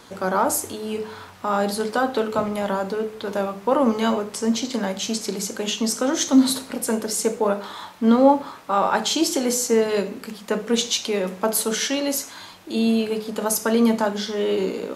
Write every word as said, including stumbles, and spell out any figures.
раз, и результат только меня радует, тогда как поры у меня вот значительно очистились. Я, конечно, не скажу, что на сто процентов все поры, но очистились, какие-то прыщички подсушились, и какие-то воспаления также